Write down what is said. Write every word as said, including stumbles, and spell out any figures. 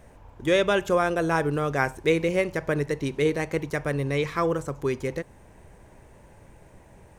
joyebal cowangal laabi nogas ɓeyde hen capanɗe tati ɓeyda kadi capanɗe nayyi hawra sappo e jeetati